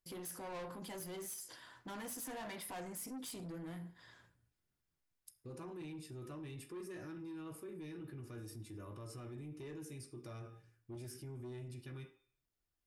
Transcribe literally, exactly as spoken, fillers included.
que eles colocam que às vezes não necessariamente fazem sentido, né? Totalmente, totalmente. Pois é, a menina ela foi vendo que não fazia sentido. Ela passou a vida inteira sem escutar o disquinho verde que a mãe